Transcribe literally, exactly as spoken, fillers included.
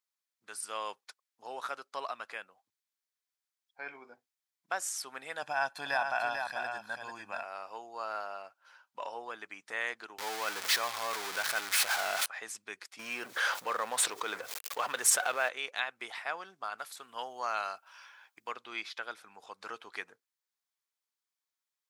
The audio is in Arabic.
بالظبط، وهو خد الطلقة مكانه. حلو ده. بس ومن هنا بقى طلع بقى, بقى خالد النبوي بقى هو بقى هو اللي بيتاجر وهو اللي اتشهر ودخل في حزب كتير بره مصر وكل ده. واحمد السقا بقى ايه قاعد بيحاول مع نفسه ان هو برضه يشتغل في المخدرات وكده.